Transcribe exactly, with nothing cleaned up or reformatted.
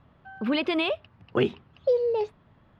Vous les tenez? Oui. Il les